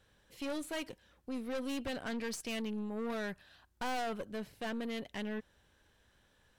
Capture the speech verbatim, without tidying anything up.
Feels like we've really been understanding more of the feminine energy